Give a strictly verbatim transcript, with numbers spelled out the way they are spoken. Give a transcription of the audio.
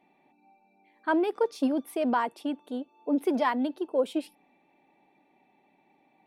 हमने कुछ यूथ से बातचीत की, उनसे जानने की कोशिश